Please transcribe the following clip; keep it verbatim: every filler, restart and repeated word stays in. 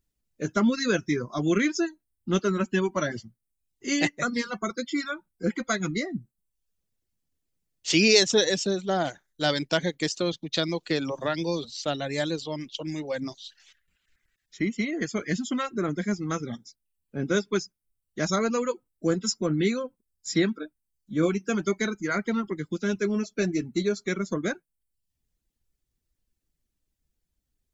está muy divertido. Aburrirse, no tendrás tiempo para eso. Y también la parte chida es que pagan bien. Sí, esa, esa es la, la ventaja que he estado escuchando, que los rangos salariales son, son muy buenos. Sí, sí, eso, eso es una de las ventajas más grandes. Entonces, pues, ya sabes, Lauro, cuentas conmigo siempre. Yo ahorita me tengo que retirar, carnal, porque justamente tengo unos pendientillos que resolver.